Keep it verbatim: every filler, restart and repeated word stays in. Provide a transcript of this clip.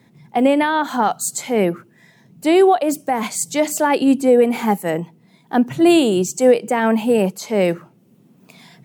And in our hearts too. Do what is best, just like you do in heaven. And please do it down here too.